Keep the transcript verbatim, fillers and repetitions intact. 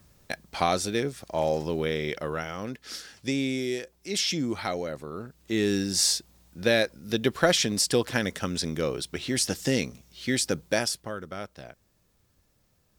positive all the way around. The issue, however, is that the depression still kind of comes and goes. But here's the thing. Here's the best part about that.